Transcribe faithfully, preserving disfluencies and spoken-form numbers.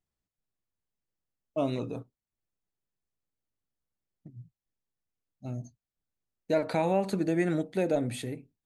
Anladım. Evet. Ya kahvaltı bir de beni mutlu eden bir şey.